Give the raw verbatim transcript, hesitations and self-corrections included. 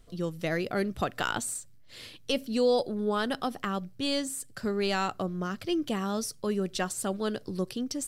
your very own podcasts. If you're one of our biz, career, or marketing gals, or you're just someone looking to